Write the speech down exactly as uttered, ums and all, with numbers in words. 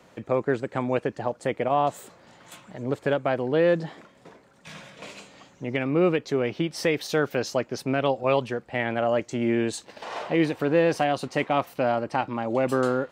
pokers that come with it to help take it off, and lift it up by the lid. And you're going to move it to a heat-safe surface like this metal oil drip pan that I like to use. I use it for this. I also take off the, the top of my Weber